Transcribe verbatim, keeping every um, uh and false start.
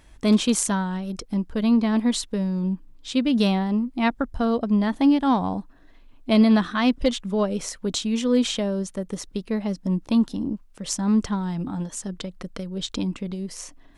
Then she sighed, and putting down her spoon, she began, apropos of nothing at all, and in the high-pitched voice which usually shows that the speaker has been thinking for some time on the subject that they wish to introduce,